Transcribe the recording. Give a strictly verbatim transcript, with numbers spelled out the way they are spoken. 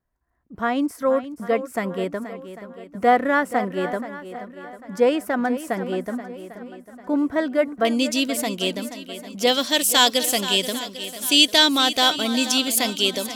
ഭൈൻസ് road Garh സങ്കേതം, ദർറ സങ്കേതം, ജയ്സമന്ദ് സങ്കേതം, കുംഭൽഗഡ് വന്യജീവി സങ്കേതം, ജവഹർ സാഗർ സങ്കേതം, സീതാ മാതാ വന്യജീവി സങ്കേതം